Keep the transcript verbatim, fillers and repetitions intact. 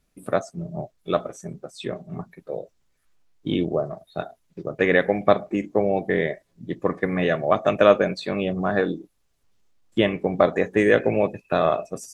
cifras, sino la presentación, más que todo. Y bueno, o sea, igual te quería compartir como que, y porque me llamó bastante la atención y es más el quien compartía esta idea como que estaba, o sea, se